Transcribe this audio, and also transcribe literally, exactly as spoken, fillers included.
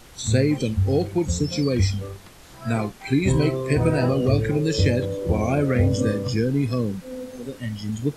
saved an awkward situation. Now please make Pip and Emma welcome in the shed while I arrange their journey home. The engines were